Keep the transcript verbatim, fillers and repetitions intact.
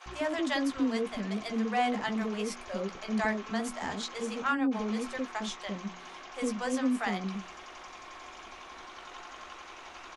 The other gentleman with him, in the red under-waistcoat and dark mustache, is the Honorable Mister Crushton, his bosom friend,